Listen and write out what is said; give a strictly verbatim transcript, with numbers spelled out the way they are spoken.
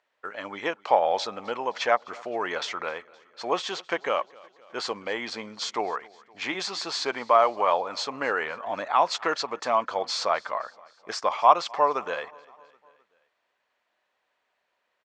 And we hit pause in the middle of chapter four yesterday, so let's just pick up this amazing story. Jesus is sitting by a well in Samaria on the outskirts of a town called Sychar. It's the hottest part of the day.